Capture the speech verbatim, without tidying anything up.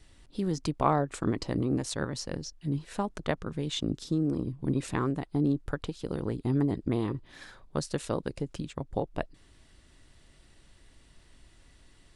He was debarred from attending the services, and he felt the deprivation keenly when he found that any particularly eminent man was to fill the cathedral pulpit.